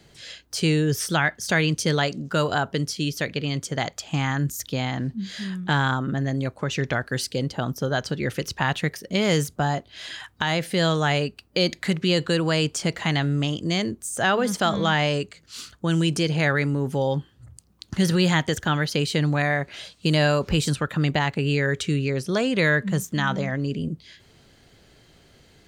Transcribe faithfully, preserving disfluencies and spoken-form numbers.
to start starting to like go up until you start getting into that tan skin. Mm-hmm. Um, and then of course your darker skin tone. So that's what your Fitzpatrick's is. But I feel like it could be a good way to kind of maintenance. I always mm-hmm. felt like when we did hair removal, because we had this conversation where, you know, patients were coming back a year or two years later because mm-hmm. now they are needing